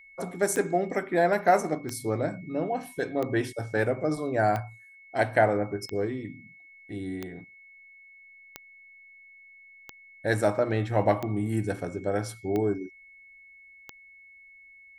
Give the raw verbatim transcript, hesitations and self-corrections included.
que vai ser bom para criar na casa da pessoa, né? Não uma, fe- uma besta fera para zunhar a cara da pessoa e, e exatamente roubar comida, fazer várias coisas.